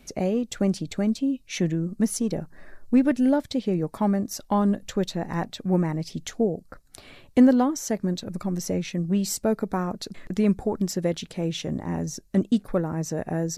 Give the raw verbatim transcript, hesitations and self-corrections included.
A twenty twenty Shuru Masido. We would love to hear your comments on Twitter at Womanity Talk. In the last segment of the conversation, we spoke about the importance of education as an equalizer, as